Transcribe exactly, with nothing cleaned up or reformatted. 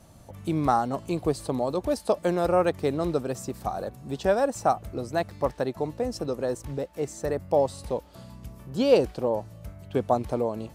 in mano in questo modo. Questo è un errore che non dovresti fare. Viceversa, lo snack porta ricompense dovrebbe essere posto dietro i tuoi pantaloni,